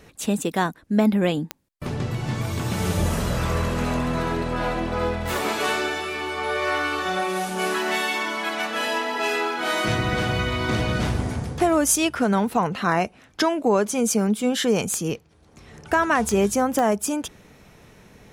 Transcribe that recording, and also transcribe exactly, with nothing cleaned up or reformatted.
前斜杠 mentoring。佩洛西可能访台，中国进行军事演习。伽马结将在今天